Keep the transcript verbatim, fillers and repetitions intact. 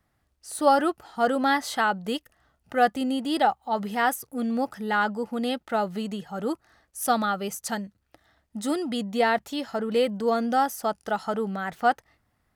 स्वरूपहरूमा शाब्दिक, प्रतिनिधि र अभ्यास उन्मुख लागु हुने प्रविधिहरू समावेश छन्, जुन विद्यार्थीहरूले द्वन्द्व सत्रहरू मार्फत